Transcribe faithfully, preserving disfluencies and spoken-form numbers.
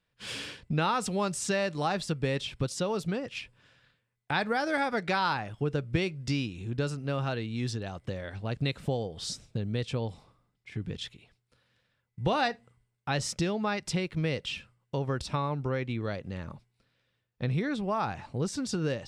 Nas once said, life's a bitch, but so is Mitch. I'd rather have a guy with a big D who doesn't know how to use it out there, like Nick Foles, than Mitchell Trubisky. But I still might take Mitch over Tom Brady right now. And here's why. Listen to this.